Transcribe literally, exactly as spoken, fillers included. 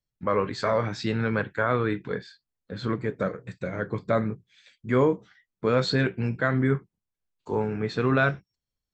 valorizados así en el mercado y pues eso es lo que está, está costando. Yo puedo hacer un cambio con mi celular